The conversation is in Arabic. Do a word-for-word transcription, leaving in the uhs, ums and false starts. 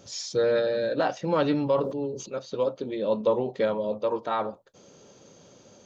بس آه، لا، في معيدين برضو في نفس الوقت بيقدروك، يعني بيقدروا تعبك.